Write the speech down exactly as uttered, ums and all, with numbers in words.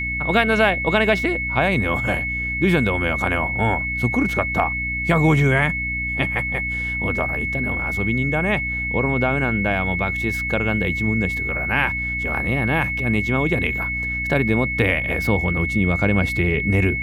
お金なさい、お金貸して。早いねおい。どうしたんだおめえは金を。うん、そっくり使った。ひゃくごじゅうえん驚いたねお前、遊び人だね。俺もダメなんだよ、もう博打すっからかんだ一文なしとからな。しょうがねえやな、今日は寝ちまおうじゃねえか。二人でもって双方のうちに別れまして寝る。